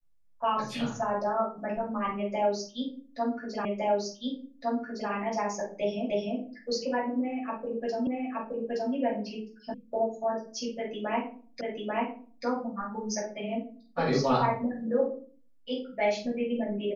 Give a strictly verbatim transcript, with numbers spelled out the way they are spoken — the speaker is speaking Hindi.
काफी अच्छा। ज्यादा मतलब मान्यता है उसकी, तो हम खजराना जा सकते हैं। उसके बाद में मैं आपको लेकर जाऊंगी रणजीत, बहुत अच्छी प्रतिमा है, तो आप वहां घूम सकते हैं। फिर अरे उसके वाह। बाद में हम लोग एक वैष्णो देवी मंदिर